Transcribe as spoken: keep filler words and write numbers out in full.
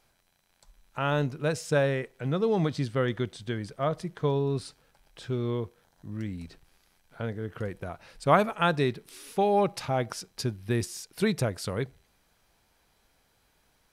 And let's say another one which is very good to do is articles to read. And I'm going to create that. So I've added four tags to this, three tags, sorry.